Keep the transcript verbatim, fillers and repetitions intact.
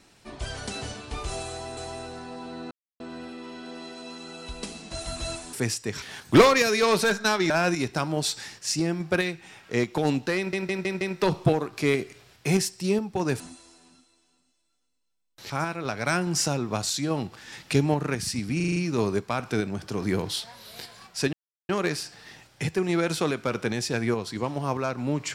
Festejar. Gloria a Dios, es Navidad y estamos siempre eh, contentos porque es tiempo de festejar la gran salvación que hemos recibido de parte de nuestro Dios. Señores, este universo le pertenece a Dios y vamos a hablar mucho